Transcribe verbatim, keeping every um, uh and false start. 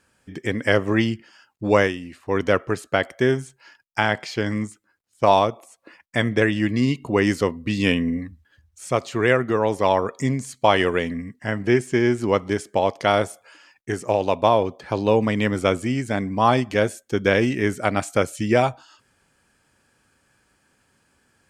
in every way for their perspectives, actions, thoughts, and their unique ways of being. Such rare girls are inspiring, and this is what this podcast is all about. Hello, my name is Aziz, and my guest today is Anastasia.